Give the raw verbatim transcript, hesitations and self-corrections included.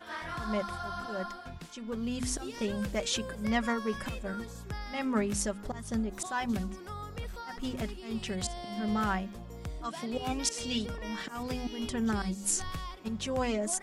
commit for good. She would leave something that she could never recover. Memories of pleasant excitement, happy adventures in her mind, of warm sleep on howling winter nights, and joyous